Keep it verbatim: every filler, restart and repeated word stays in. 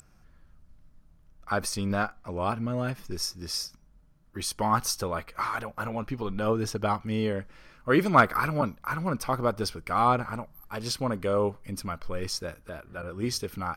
I've seen that a lot in my life. This this response to like, oh, I don't I don't want people to know this about me, or or even like I don't want I don't want to talk about this with God. I don't I just want to go into my place that that that at least if not